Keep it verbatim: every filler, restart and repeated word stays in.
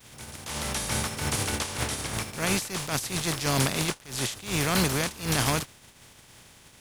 رئیس بسیج جامعه پزشکی ایران میگوید این نهاد